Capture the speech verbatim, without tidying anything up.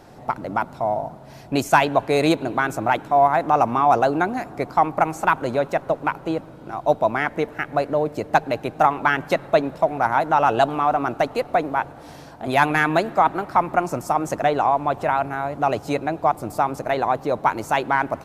bạc để bạc thò nị say bọc kê riệp nâng ban sầm rạch thò ấy đó là mau ở lâu nắng cái không prăng sập để do chất tục đã tiết Obama tiếp hạ bay đôi chỉ tật để cái tròn ban chất pin thông là ấy đó là lâm mau ra màn tay tiết pin bạn dạng nam mấy cọt nó không prăng sần xăm sẽ đây lọ môi trào này đó là chuyện nó cọt sần xăm sẽ đây lọ chiều bạn nị say ban